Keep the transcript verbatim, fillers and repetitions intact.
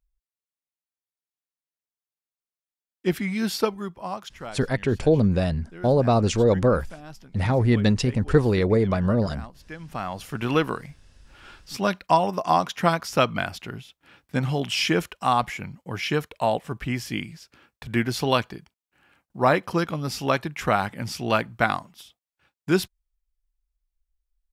If you use subgroup aux tracks, Sir Ector told him then all about his royal birth and how he had been taken privily away by Merlin. Stem files for delivery. Select all of the aux track submasters, then hold Shift Option or Shift Alt for P Cs to do to selected. Right-click on the selected track and select Bounce. This